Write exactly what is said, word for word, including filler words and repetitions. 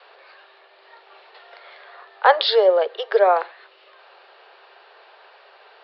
анжела игра